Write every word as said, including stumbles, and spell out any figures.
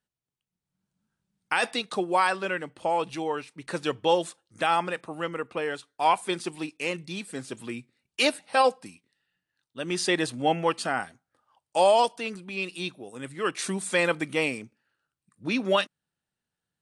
I think Kawhi Leonard and Paul George, because they're both dominant perimeter players offensively and defensively, if healthy, let me say this one more time. All things being equal, and if you're a true fan of the game, we want